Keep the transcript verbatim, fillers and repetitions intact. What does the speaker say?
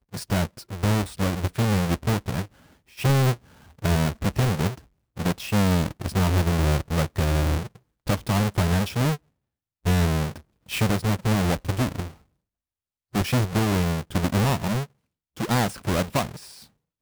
is that those, like the female reporter, she uh, pretended that she is not having a, like a tough time financially, and she does not know what to do. So she's going to the imam to ask for advice.